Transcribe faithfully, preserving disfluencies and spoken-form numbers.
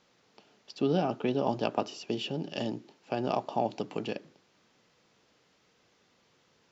students are graded on their participation and final outcome of the project